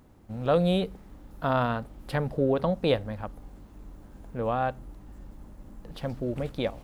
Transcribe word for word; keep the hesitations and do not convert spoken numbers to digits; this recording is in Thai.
แล้วงี้แชมพูต้องเปลี่ยนไหมครับหรือว่าแชมพูไม่เกี่ยว